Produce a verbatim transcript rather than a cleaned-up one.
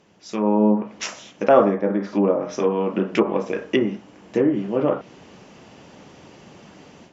So that time I was in Catholic school lah. So the joke was that, eh, Terry, why not